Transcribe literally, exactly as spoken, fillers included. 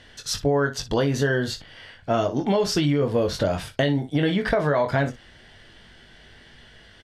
sports, Blazers, uh, mostly U of O stuff. And, you know, you cover all kinds of